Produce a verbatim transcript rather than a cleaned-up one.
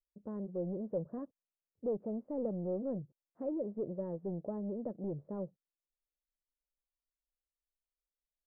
pan với những giống khác. Để tránh sai lầm ngớ ngẩn, hãy nhận diện gà rừng qua những đặc điểm sau.